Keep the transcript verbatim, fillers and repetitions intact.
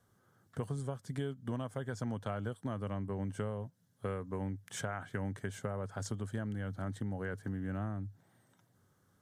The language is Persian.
به خصوص وقتی که دو نفر که اصلا متعلق ندارن به اونجا، به اون شهر یا اون کشور و تصادفی هم دیگه همچین موقعیتی میبینن،